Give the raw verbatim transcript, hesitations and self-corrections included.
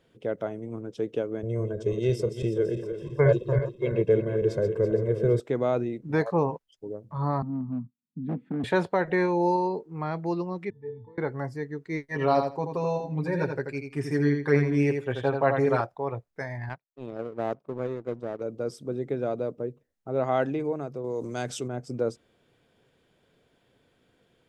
क्या टाइमिंग होना चाहिए, क्या वेन्यू होना चाहिए, ये सब चीज़ें इन डिटेल में डिसाइड कर लेंगे, फिर उसके बाद ही देखो होगा। हाँ हम्म हम्म जो फ्रेशर्स पार्टी है वो मैं बोलूंगा कि दिन को ही रखना चाहिए, क्योंकि रात को तो मुझे नहीं लगता कि किसी भी कहीं भी ये फ्रेशर पार्टी रात को रखते हैं यार। यार रात को भाई अगर ज़्यादा दस बजे के ज़्यादा भाई अगर हार्डली हो ना तो मैक्स टू मैक्स दस